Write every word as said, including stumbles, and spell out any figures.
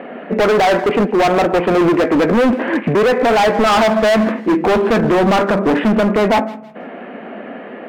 important direct question, one mark question will be get. That means direct right now I have said equals से दो mark का question कम करेगा